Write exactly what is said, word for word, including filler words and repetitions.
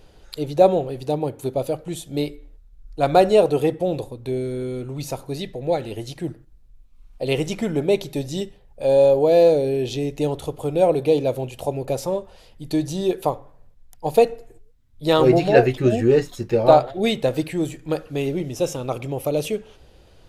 Évidemment, évidemment, il ne pouvait pas faire plus. Mais la manière de répondre de Louis Sarkozy, pour moi, elle est ridicule. Elle est ridicule. Le mec, il te dit, euh, ouais, euh, j'ai été entrepreneur. Le gars, il a vendu trois mocassins. Il te dit, enfin, en fait, il y a un Ouais, il dit qu'il a moment vécu aux où, U S, t'as, et cetera. oui, t'as vécu aux... Mais, mais oui, mais ça, c'est un argument fallacieux.